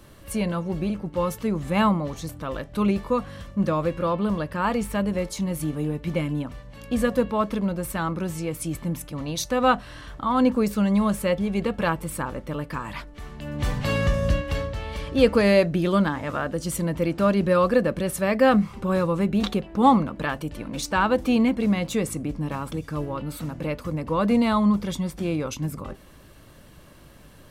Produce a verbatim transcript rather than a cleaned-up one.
na ovu biljku postaju veoma učestale, toliko da ovaj problem lekari sada već nazivaju epidemijom. I zato je potrebno da se ambrozija sistemski uništava, a oni koji su na nju osetljivi da prate savete lekara. Iako je bilo najava da će se na teritoriji Beograda pre svega pojav ove biljke pomno pratiti i uništavati, ne primećuje se bitna razlika u odnosu na prethodne godine, a unutrašnjost je još nezgodna.